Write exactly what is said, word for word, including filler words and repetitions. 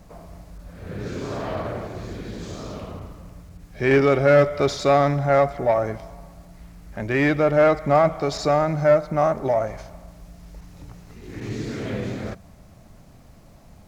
He that hath the Son hath life, and he that hath not the Son hath not life.